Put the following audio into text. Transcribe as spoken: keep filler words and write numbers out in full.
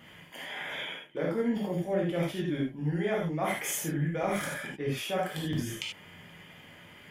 La commune comprend les quartiers de Nuermarks, Lubach et Schaerklisse.